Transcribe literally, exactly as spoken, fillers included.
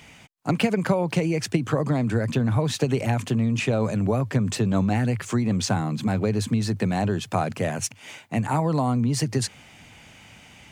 I'm Kevin Cole, K E X P Program Director and host of the afternoon show, and welcome to Nomadic Freedom Sounds, my latest Music That Matters podcast, an hour-long music discussion.